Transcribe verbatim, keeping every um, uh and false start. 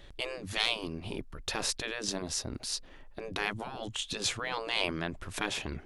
In vain he protested his innocence, and divulged his real name and profession.